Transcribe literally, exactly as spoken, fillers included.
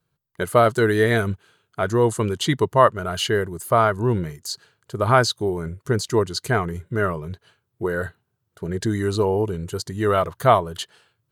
At five thirty a m, I drove from the cheap apartment I shared with five roommates to the high school in Prince George's County, Maryland, where, twenty-two years old and just a year out of college,